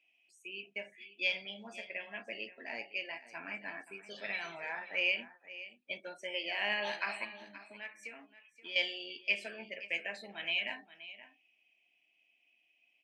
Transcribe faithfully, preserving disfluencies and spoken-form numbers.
sitio, y él mismo se crea una película de que las chamas están así súper enamoradas de él, entonces ellas hacen una acción y él eso lo interpreta a su manera